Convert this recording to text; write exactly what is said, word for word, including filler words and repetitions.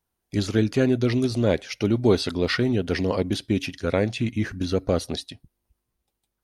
Израильтяне должны знать, что любое соглашение должно обеспечить гарантии их безопасности.